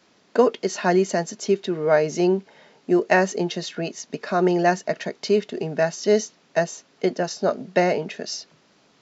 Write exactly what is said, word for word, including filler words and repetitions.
gold is highly sensitive to rising U S interest rates becoming less attractive to investors as it does not bear interest